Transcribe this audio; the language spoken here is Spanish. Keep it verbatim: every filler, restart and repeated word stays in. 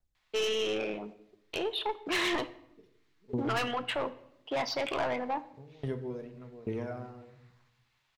Eh, eso. No hay mucho que hacer, la verdad. Yo podría, no podría